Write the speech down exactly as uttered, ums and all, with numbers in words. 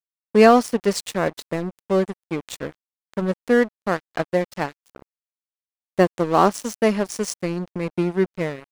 We also discharge them for the future from a third part of their taxes, that the losses they have sustained may be repaired,